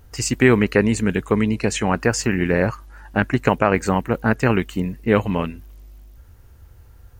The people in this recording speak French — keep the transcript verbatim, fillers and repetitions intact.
Participer aux mécanismes de communication intercellulaire, impliquant par exemple interleukines et hormones.